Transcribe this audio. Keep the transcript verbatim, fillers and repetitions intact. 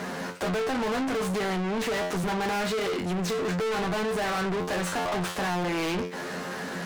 To byl ten moment rozdělení, že to znamená, že Jindřich už byl na Novém Zélandu, Teresa v Austrálii